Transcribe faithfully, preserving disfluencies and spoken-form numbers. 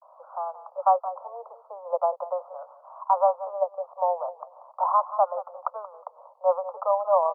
Um, if I continue to see about the business, as I see at this moment, perhaps I may conclude never to go at all.